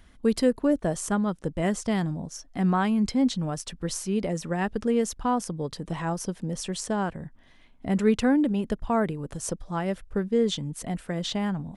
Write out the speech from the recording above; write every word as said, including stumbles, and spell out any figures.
We took with us some of the best animals, and my intention was to proceed as rapidly as possible to the house of Mister Sutter, and return to meet the party with a supply of provisions and fresh animals.